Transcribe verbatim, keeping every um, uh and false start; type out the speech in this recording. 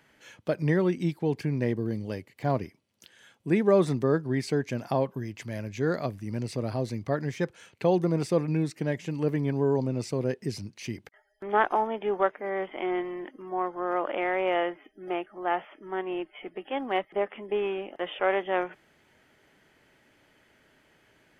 but nearly equal to neighboring Lake County. Lee Rosenberg, Research and Outreach Manager of the Minnesota Housing Partnership, told the Minnesota News Connection living in rural Minnesota isn't cheap. Not only do workers in more rural areas make less money to begin with, there can be a shortage of